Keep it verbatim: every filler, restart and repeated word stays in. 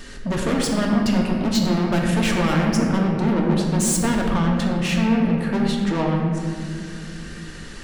The first money taken each day by fishwives and other dealers is spat upon to ensure increased drawings.